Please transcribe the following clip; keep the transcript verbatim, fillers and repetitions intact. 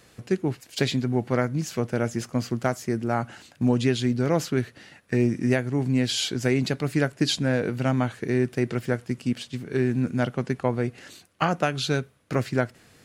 Wcześniej to było poradnictwo, teraz jest konsultacje dla młodzieży i dorosłych, jak również zajęcia profilaktyczne w ramach tej profilaktyki przeciw narkotykowej, a także profilaktyki